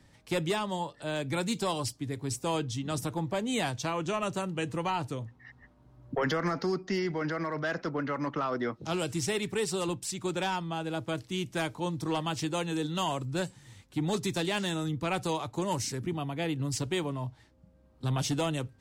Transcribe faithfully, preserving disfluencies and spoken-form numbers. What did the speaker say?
che abbiamo eh, gradito ospite quest'oggi in nostra compagnia. Ciao Jonathan, ben trovato. Buongiorno a tutti, buongiorno Roberto, buongiorno Claudio. Allora, ti sei ripreso dallo psicodramma della partita contro la Macedonia del Nord, che molti italiani hanno imparato a conoscere, prima magari non sapevano la Macedonia